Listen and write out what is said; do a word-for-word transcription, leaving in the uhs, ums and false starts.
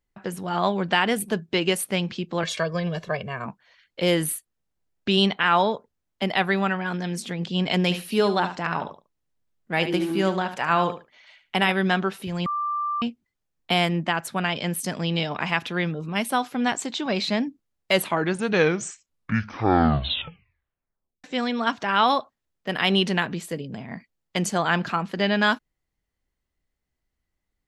as well, where that is the biggest thing people are struggling with right now, is being out and everyone around them is drinking and they, they feel, feel left out, out right? right? They feel left out. And I remember feeling, and that's when I instantly knew I have to remove myself from that situation, as hard as it is, because feeling left out, then I need to not be sitting there until I'm confident enough